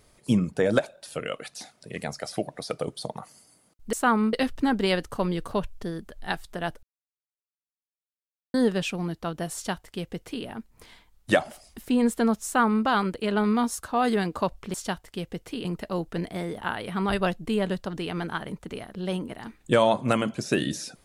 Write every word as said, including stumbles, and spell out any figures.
inte är lätt för övrigt. Det är ganska svårt att sätta upp sådana. Det öppna brevet kom ju kort tid efter att en ny version av dess ChatGPT. Ja. Finns det något samband? Elon Musk har ju en koppling ChatGPT till OpenAI. Han har ju varit del av det men är inte det längre. Ja, nej men precis.